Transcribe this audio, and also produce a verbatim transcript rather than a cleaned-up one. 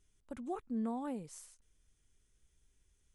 But what noise?